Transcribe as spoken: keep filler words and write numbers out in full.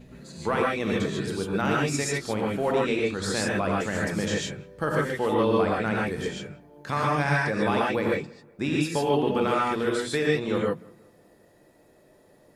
Bright images with ninety-six point four eight percent light transmission, perfect for low light night vision. Compact and lightweight, these foldable binoculars fit in your